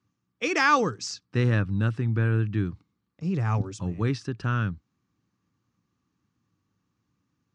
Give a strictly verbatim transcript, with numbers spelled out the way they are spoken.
Eight hours. They have nothing better to do. Eight hours, man. A waste of time.